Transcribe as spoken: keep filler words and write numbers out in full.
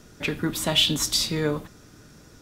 Group sessions too.